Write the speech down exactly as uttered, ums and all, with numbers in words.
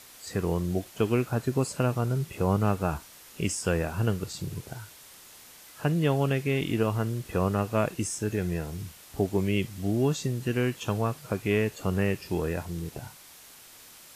새로운 목적을 가지고 살아가는 변화가 있어야 하는 것입니다. 한 영혼에게 이러한 변화가 있으려면 복음이 무엇인지를 정확하게 전해 주어야 합니다.